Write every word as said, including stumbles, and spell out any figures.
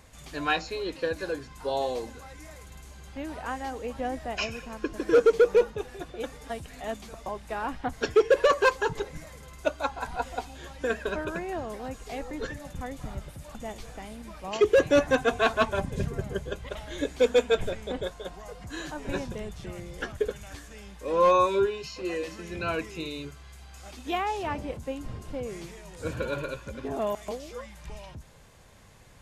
In my scene, your character looks bald. Dude, I know, it does that every time. It's like a bald guy. For real, like every single person is that same bald guy. I'm being dead serious. Oh shit, she's in our team. Yay, I get beef too. No.